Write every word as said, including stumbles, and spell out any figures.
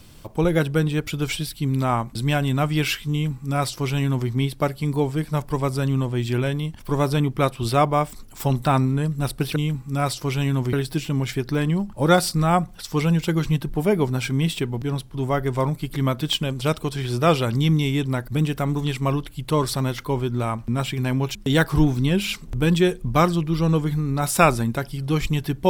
Polegać będzie przede wszystkim na zmianie nawierzchni, na stworzeniu nowych miejsc parkingowych, na wprowadzeniu nowej zieleni, wprowadzeniu placu zabaw, fontanny, na, specjalnie, na stworzeniu nowych realistycznym oświetleniu oraz na stworzeniu czegoś nietypowego w naszym mieście, bo biorąc pod uwagę warunki klimatyczne, rzadko to się zdarza, niemniej jednak będzie tam również malutki tor saneczkowy dla naszych najmłodszych, jak również będzie bardzo dużo nowych nasadzeń, takich dość nietypowych.